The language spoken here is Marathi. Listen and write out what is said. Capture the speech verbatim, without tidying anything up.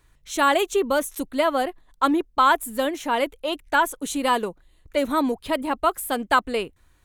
शाळेची बस चुकल्यावर आम्ही पाच जण शाळेत एक तास उशिरा आलो तेव्हा मुख्याध्यापक संतापले.